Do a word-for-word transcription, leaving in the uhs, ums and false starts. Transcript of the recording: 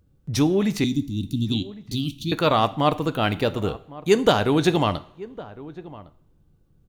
ജോലി ചെയ്തു തീർക്കുന്നതിൽ രാഷ്ട്രീയക്കാർ ആത്മാർത്ഥത കാണിക്കാത്തത് എന്ത് അരോചകമാണ് എന്ത് അരോചകമാണ്